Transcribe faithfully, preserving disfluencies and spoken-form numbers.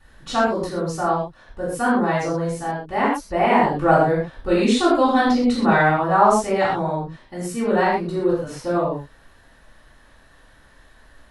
chuckled to himself, but Sunrise only said, "That's bad, brother, but you shall go hunting tomorrow, and I'll stay at home and see what I can do with the stove."